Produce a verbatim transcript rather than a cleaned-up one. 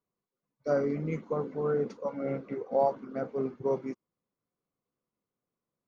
The unincorporated community of Maple Grove is